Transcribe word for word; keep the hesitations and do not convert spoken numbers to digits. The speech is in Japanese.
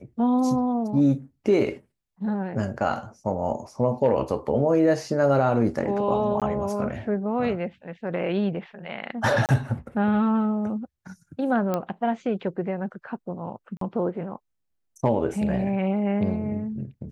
ああ、聞いて、はい。なんか、その、その頃をちょっと思い出しながら歩いたりとかもありますかおー、ね。すごいはですね。それいいですね。ああ、今の新しい曲ではなく過去の、その当時の。そうでへすね。うんうんえ。うん